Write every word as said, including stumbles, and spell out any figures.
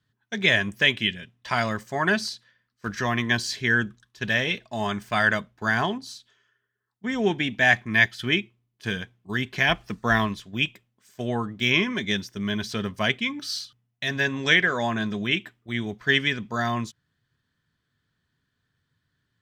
Again, thank you to Tyler Forness for joining us here today on Fired Up Browns. We will be back next week to recap the Browns' Week four game against the Minnesota Vikings. And then later on in the week, we will preview the Browns'